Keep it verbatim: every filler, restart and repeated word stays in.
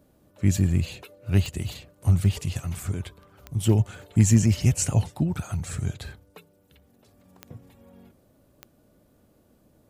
wie sie sich richtig und wichtig anfühlt und so, wie sie sich jetzt auch gut anfühlt.